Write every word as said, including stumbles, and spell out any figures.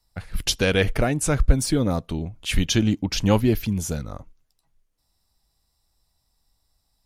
W czterech krańcach pensjonatu ćwiczyli uczniowie Finsena.